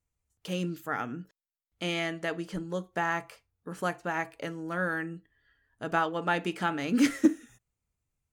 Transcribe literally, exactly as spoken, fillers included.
came from, and that we can look back, reflect back, and learn about what might be coming.